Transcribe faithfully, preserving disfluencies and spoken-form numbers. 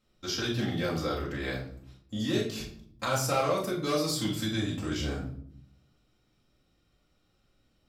چیزی که میگم ضروریه. یک، اثرات گاز سولفید هیدروژن.